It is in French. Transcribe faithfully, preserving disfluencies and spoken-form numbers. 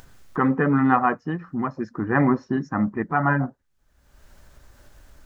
Comme t'aimes le narratif, moi c'est ce que j'aime aussi, ça me plaît pas mal